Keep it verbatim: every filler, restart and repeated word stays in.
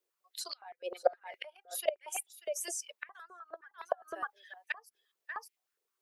mutlular benim halde. Hep sürekli hep sürekli ben onu anlamadım. anlamadım. Ben, ben